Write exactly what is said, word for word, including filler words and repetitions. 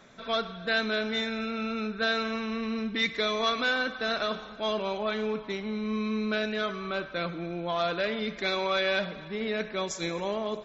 قدم من ذنبك وما تأخر ويتم نعمته عليك ويهديك صراطا